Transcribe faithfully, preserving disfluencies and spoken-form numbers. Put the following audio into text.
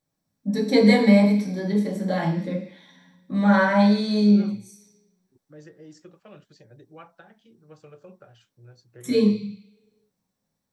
do que demérito da defesa da Inter. Não, Mas. mas é, é isso que eu tô falando. Tipo assim, a de- o ataque do Barcelona é fantástico, né? Você pega Sim.